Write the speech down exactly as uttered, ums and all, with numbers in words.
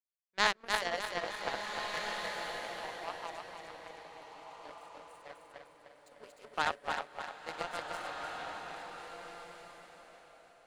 Mademoiselle. Bye bye.